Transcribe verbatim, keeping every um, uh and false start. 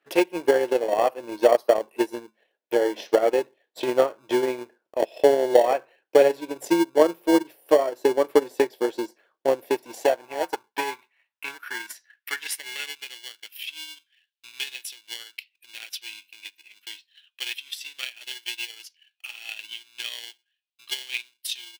taking very little off, and the exhaust valve isn't very shrouded, so you're not doing a whole lot. But as you can see, one forty-five, say one forty-six versus one fifty-seven here, that's a big increase for just a little bit of work, a few minutes of work, and that's where you can get the increase. But if you've seen my other videos, uh, you know going to